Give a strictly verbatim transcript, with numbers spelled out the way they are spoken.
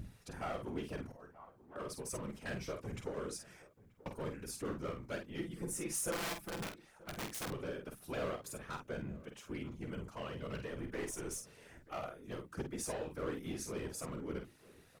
to have a weekend party on, well, someone can shut their doors, not going to disturb them, but you, you can see so often, I think some of the, the flare-ups that happen between humankind on a daily basis, uh, you know, could be solved very easily if someone would have